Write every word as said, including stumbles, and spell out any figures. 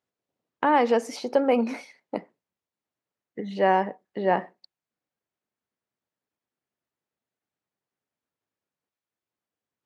Ah, já assisti também. Já, já.